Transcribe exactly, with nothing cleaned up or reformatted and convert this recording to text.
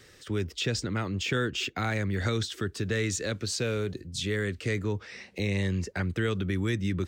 with Chestnut Mountain Church. I am your host for today's episode, Jared Cagle, and I'm thrilled to be with you